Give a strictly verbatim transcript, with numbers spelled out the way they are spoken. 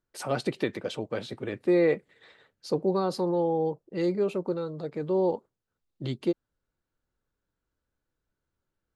探してきてっていうか紹介してくれて、そこがその営業職なんだけど、理系